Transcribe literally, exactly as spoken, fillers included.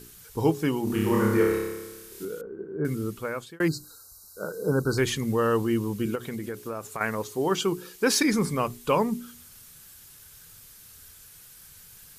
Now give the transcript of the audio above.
But hopefully we'll be going in the, uh, into the playoff series uh, in a position where we will be looking to get to that final four. So this season's not done.